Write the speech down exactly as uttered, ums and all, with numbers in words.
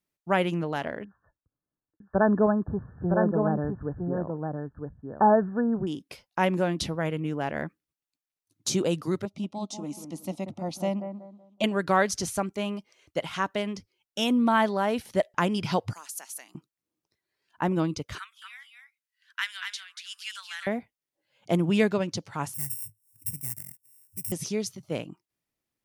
writing the letters. But I'm going to share, I'm the, going letters to share the letters with you. Every week, I'm going to write a new letter to a group of people, to a specific person, in regards to something that happened in my life that I need help processing. I'm going to come here. I'm going to read you the letter, and we are going to process together. Because here's the thing.